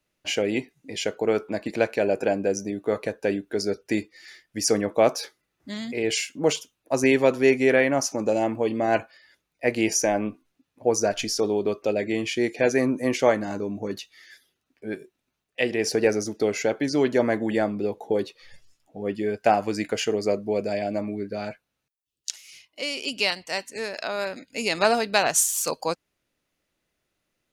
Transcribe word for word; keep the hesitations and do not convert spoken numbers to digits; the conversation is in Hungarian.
és akkor ott nekik le kellett rendezniük a kettejük közötti viszonyokat, mm. és most az évad végére én azt mondanám, hogy már egészen hozzácsiszolódott a legénységhez. Én, én sajnálom, hogy egyrészt, hogy ez az utolsó epizódja, meg úgy unblock, hogy, hogy távozik a sorozatból Diana Muldaur. Igen, tehát igen, valahogy beleszokott